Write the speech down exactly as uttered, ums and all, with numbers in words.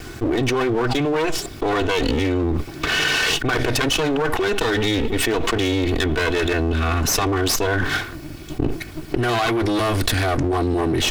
enjoy working with, or that you, you might potentially work with, or do you, you feel pretty embedded in uh, Summers there? No, I would love to have one more mission.